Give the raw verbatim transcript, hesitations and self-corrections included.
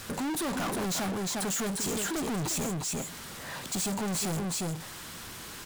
工作岗位上做出了杰出的贡献。这些贡献